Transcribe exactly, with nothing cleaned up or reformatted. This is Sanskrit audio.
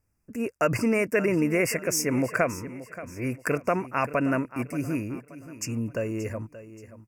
इति अभिनेतरि निर्देशकस्य मुखं विकृतम् आपन्नम् इति हि चिन्तयेऽहम्।